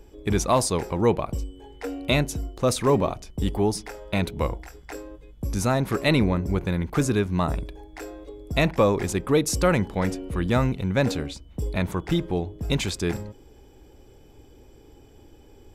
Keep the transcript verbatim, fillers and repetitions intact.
It is also a robot. Ant plus robot equals Antbo. Designed for anyone with an inquisitive mind. Antbo is a great starting point for young inventors and for people interested